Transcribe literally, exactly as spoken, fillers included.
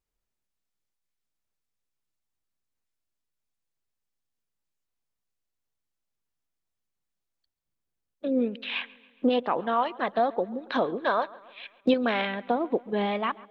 Ừm, nghe cậu nói mà tớ cũng muốn thử nữa, nhưng mà tớ vụng về lắm.